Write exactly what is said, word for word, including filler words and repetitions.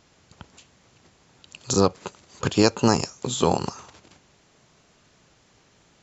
запретная зона